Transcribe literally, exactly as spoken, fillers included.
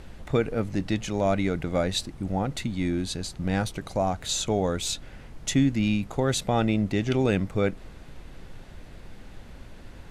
output of the digital audio device that you want to use as the master clock source to the corresponding digital input